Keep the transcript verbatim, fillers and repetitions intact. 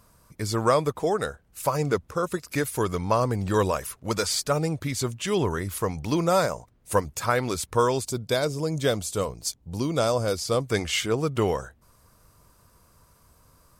is around the corner. Find the perfect gift for the mom in your life with a stunning piece of jewelry from Blue Nile. From timeless pearls to dazzling gemstones, Blue Nile has something she'll adore.